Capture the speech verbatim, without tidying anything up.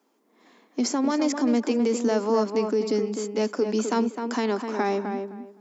If someone is committing this level of negligence, there could be some kind of crime.